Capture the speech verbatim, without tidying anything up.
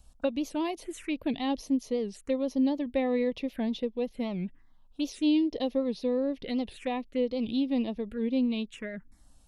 But besides his frequent absences, there was another barrier to friendship with him. He seemed of a reserved and abstracted and even of a brooding nature.